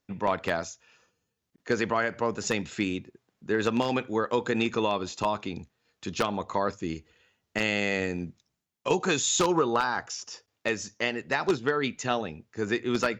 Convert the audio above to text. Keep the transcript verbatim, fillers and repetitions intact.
broadcast because they brought, brought the same feed. There's a moment where Oka Nikolov is talking to John McCarthy, and Oka is so relaxed, as and it, that was very telling because it, it was like